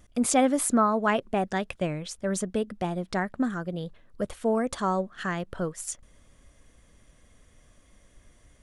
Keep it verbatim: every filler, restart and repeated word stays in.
Instead of a small white bed like theirs, there was a big bed of dark mahogany with four tall, high posts.